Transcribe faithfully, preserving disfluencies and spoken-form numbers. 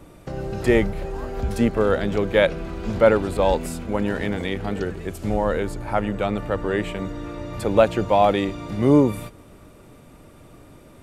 dig deeper and you'll get better results when you're in an eight hundred. It's more is, have you done the preparation to let your body move